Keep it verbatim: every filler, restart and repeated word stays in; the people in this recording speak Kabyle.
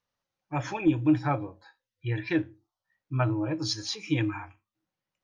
Ɣef win yewwin taḍuṭ, yerked, ma d wayeḍ sdat-s i t-yenɣa.